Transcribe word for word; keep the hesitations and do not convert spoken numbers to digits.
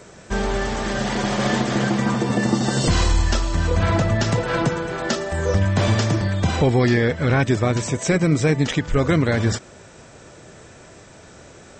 Ovo je Radio dvadeset sedam, zajednički program Radio